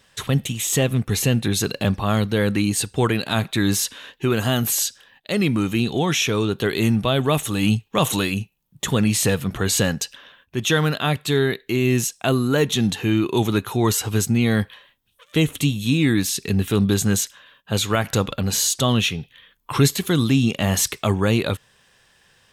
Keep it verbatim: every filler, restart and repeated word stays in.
twenty-seven percenters at Empire. They're the supporting actors who enhance any movie or show that they're in by roughly, roughly twenty-seven percent. The German actor is a legend who, over the course of his near fifty years in the film business, has racked up an astonishing Christopher Lee-esque array of